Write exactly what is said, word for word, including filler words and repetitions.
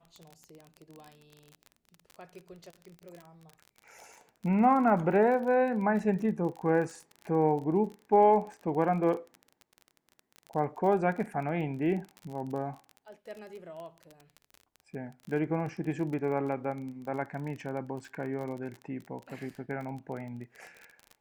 se anche tu hai qualche concerto in programma. Non a breve, mai sentito questo gruppo, sto guardando qualcosa che fanno indie, vabbè. Alternative rock. Sì, li ho riconosciuti subito dalla, da- dalla camicia da boscaiolo del tipo, ho capito che erano un po' indie.